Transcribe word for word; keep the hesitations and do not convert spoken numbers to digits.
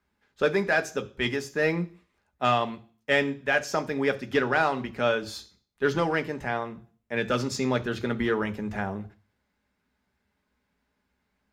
So I think that's the biggest thing. Um, and that's something we have to get around because there's no rink in town, and it doesn't seem like there's going to be a rink in town.